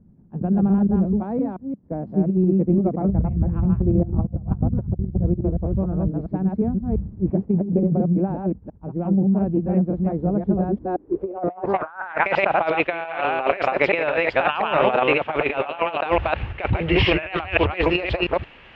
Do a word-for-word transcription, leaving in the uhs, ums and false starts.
Ens han demanat un espai que sigui, que tingui un aparcament ampli al davant, que eviti les persones a distància i que estigui ben ventilat. Els vam mostrar diferents espais de la ciutat i finalment aquesta fàbrica, la resta que queda de Dexta, l'antiga fàbrica de l'Alfat, que condicionarem els propers dies